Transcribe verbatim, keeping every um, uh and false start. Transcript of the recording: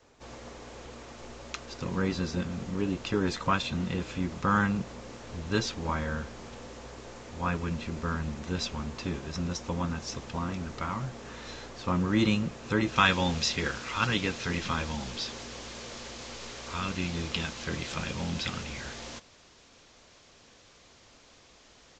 Still raises a really curious question. If you burn this wire, why wouldn't you burn this one too? Isn't this the one that's supplying the power? So I'm reading thirty-five ohms here. How do you get thirty-five ohms? How do you get thirty-five ohms on here?